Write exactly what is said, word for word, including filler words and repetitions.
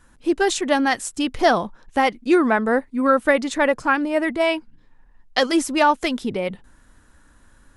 He pushed her down that steep hill that, you remember, you were afraid to try to climb the other day? At least we all think he did.